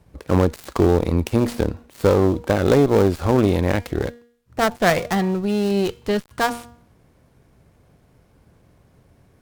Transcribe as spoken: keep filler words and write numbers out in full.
and went to school in Kingston. So that label is wholly inaccurate. That's right, and we discussed